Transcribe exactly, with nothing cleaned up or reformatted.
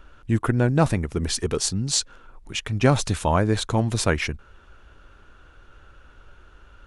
You can know nothing of the Miss Ibbotsons which can justify this conversation.